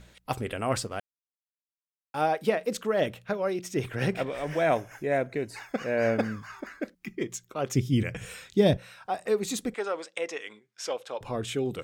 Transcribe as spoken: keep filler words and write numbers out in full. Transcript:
I've made an arse of that. Uh, yeah, it's Greg. How are you today, Greg? I'm, I'm well. Yeah, I'm good. Um... good. Glad to hear it. Yeah, uh, it was just because I was editing Soft Top Hard Shoulder.